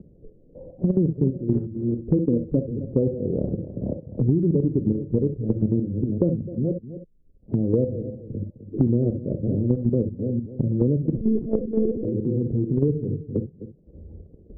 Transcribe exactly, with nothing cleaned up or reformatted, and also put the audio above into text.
taking a step in the social life, and even though he could make better time than he done, however, he knows that I am a man, and one of the few people he had taken with him.